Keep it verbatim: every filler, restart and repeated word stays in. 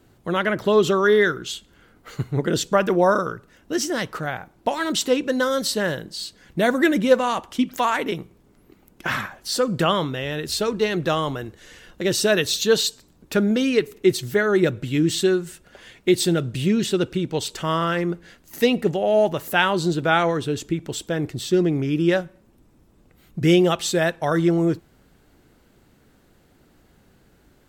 We're not going to close our ears. We're going to spread the word. Listen to that crap. Barnum statement nonsense. Never going to give up. Keep fighting. God, it's so dumb, man. It's so damn dumb. And like I said, it's just, to me, it, it's very abusive. It's an abuse of the people's time. Think of all the thousands of hours those people spend consuming media, being upset, arguing with